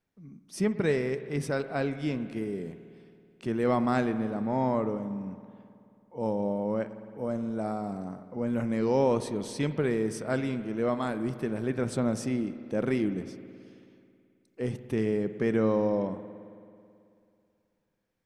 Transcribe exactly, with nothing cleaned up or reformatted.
Siempre es al- alguien que, que le va mal en el amor o en, o, o en la, o en los negocios. Siempre es alguien que le va mal, ¿viste? Las letras son así, terribles. Este, pero